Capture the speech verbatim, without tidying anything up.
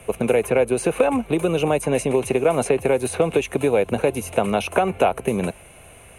Набирайте Радиус эф эм, либо нажимайте на символ Telegram на сайте радиус эф эм точка би вай. Находите там наш контакт именно.